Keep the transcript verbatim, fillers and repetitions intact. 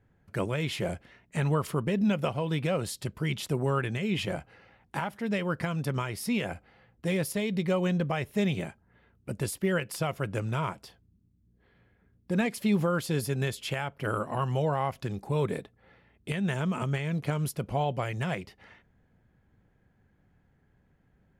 Galatia, and were forbidden of the Holy Ghost to preach the word in Asia, after they were come to Mysia, they essayed to go into Bithynia, but the Spirit suffered them not. The next few verses in this chapter are more often quoted. In them, a man comes to Paul by night